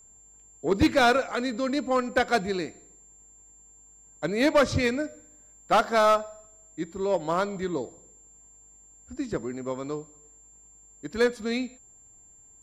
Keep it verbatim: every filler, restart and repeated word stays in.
अधिकार आनी दोनी पण ताका दिले आनी हे भाशेन ताका इतलो मान दिलो. तिच्या भयणी बाबांनो, इतलेंच न्हय,